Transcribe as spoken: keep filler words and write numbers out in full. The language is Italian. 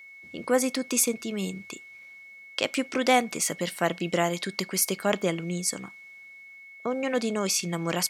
in quasi tutti i sentimenti, che è più prudente saper far vibrare tutte queste corde all'unisono. Ognuno di noi si innamora